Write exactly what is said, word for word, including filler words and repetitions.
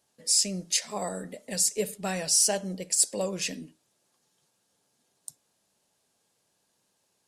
It seemed charred as if by a sudden explosion.